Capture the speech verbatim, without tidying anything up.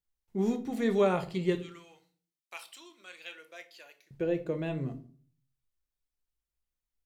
Vous pouvez voir qu'il y a de l'eau partout, malgré le bac qui a récupéré quand même